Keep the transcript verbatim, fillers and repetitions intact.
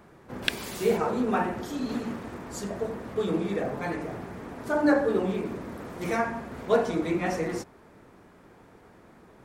写好一满的记忆是不不容易的，我跟你讲，真的不容易。你看我九零年写的